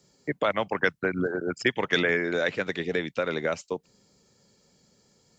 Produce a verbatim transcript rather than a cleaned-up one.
Sí, pa, ¿no? Porque te- le- sí, porque le- hay gente que quiere evitar el gasto.